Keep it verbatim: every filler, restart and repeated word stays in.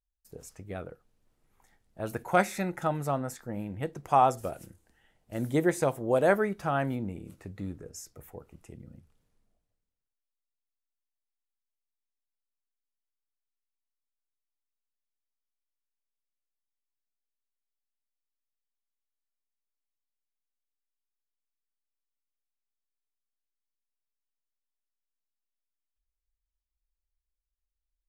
this together. As the question comes on the screen, hit the pause button and give yourself whatever time you need to do this before continuing.